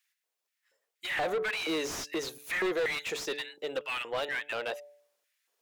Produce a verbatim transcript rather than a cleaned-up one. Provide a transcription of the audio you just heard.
Yeah, everybody is, is very, very interested in, in the bottom line right now, and I think